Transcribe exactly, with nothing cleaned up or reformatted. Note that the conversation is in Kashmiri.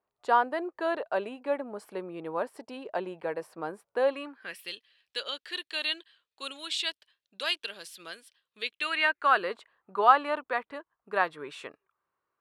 چانٛدن کٔر علی گڑھ مسلم یونیورسٹی علی گڑھس منٛز تعلیٖم حٲصِل تہٕ ٲخٕر کٔرٕن کُنوُہ شیتھ دۄیِہ ترٛہس منٛز وکٹوریا کالج گوالیر پٮ۪ٹھٕ گریجویشن۔